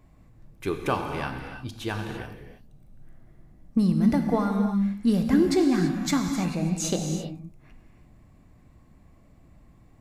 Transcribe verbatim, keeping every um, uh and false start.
就照亮一家的人。你们的光也当这样照在人前。